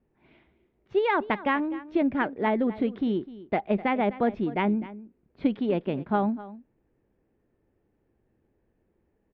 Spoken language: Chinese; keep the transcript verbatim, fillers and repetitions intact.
只要逐工正确来撸喙齿，就会使来保持咱喙齿的健康。